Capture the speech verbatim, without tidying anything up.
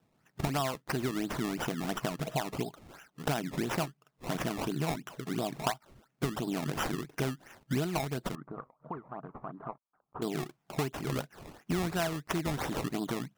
看到这些年轻人所拿出来的画作，感觉上好像是乱涂乱画，更重要的是跟原来的整个绘画的传统就脱节了。因为在这段时期当中，